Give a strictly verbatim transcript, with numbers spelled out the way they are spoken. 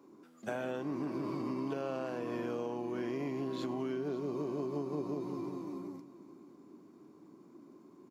And I always will.